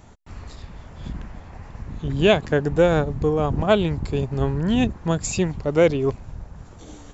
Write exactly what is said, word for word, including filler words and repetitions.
я когда была маленькой но мне максим подарил